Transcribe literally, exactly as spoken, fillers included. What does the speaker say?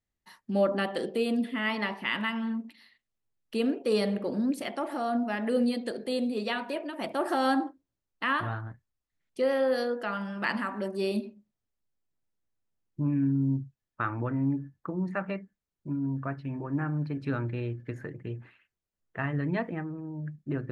Một là tự tin, hai là khả năng kiếm tiền cũng sẽ tốt hơn, và đương nhiên tự tin thì giao tiếp nó phải tốt hơn đó, Vâng. chứ còn bạn học được gì? Ừm, khoảng bốn cũng sắp hết ừm, quá trình bốn năm trên trường thì thực sự thì cái lớn nhất em được